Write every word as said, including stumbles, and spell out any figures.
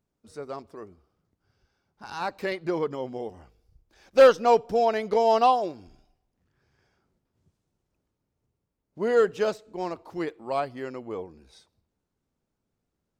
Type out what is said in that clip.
says, I'm through. I can't do it no more. There's no point in going on. We're just going to quit right here in the wilderness.